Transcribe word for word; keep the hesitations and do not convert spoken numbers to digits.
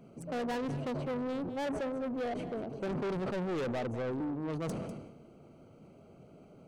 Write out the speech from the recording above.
z kolegami, z przyjaciółmi. Bardzo lubię śpiewać. Konkurs wychowuje bardzo i można